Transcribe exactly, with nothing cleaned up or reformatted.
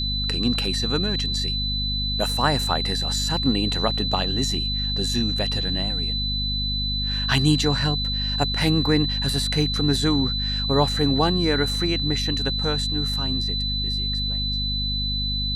in case of emergency. The firefighters are suddenly interrupted by Lizzie, the zoo veterinarian. "I need your help. A penguin has escaped from the zoo. We're offering one year of free admission to the person who finds it," Lizzie explains.